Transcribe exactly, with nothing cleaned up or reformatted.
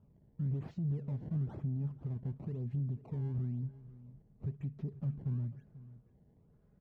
Il décide enfin de s'unir pour attaquer la ville de Corellon, réputée imprenable.